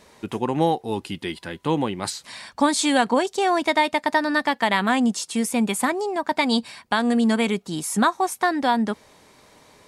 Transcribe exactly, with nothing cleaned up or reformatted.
いうところも聞いていきたいと思います。今週はご意見をいただいた方の中から毎日抽選でさんにんの方に番組ノベルティスマホスタンド&